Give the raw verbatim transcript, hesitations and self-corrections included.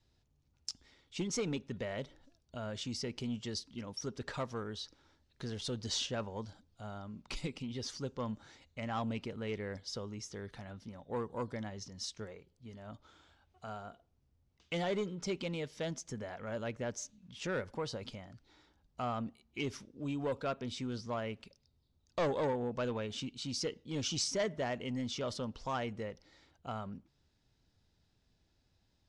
She didn't say make the bed. Uh, she said, can you just, you know, flip the covers because they're so disheveled. Um, can, can you just flip them and I'll make it later, so at least they're kind of, you know, or, organized and straight, you know. Uh, and I didn't take any offense to that, right? Like, that's, sure, of course I can. Um, if we woke up and she was like, oh, oh, oh, by the way, she, she said, you know, she said that, and then she also implied that, um,